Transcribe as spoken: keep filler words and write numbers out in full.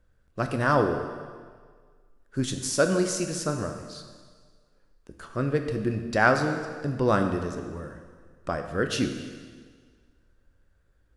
Like an owl who should suddenly see the sunrise, the convict had been dazzled and blinded, as it were, by virtue.